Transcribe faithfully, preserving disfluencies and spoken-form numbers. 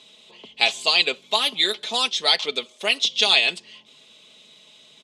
has signed a five-year contract with the French giant